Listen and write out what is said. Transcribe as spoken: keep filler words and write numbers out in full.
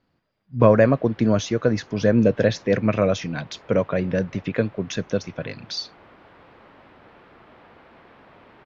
Veurem a continuació que disposem de tres termes relacionats, però que identifiquen conceptes diferents.